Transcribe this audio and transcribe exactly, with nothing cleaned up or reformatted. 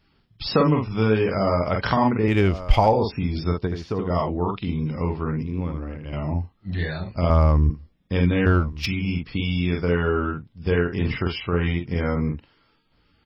some of the uh, accommodative policies that they still got working over in England right now. Yeah. Um, and their G D P, their their interest rate, and